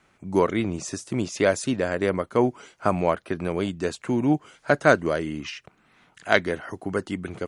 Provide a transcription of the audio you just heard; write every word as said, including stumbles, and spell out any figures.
گۆڕینی سیستمی سیاسی لە هەرێمەکە و هەموارکردنەوەی دەستور و هەتا دواییش. ئەگەر حکوومەتی بنکە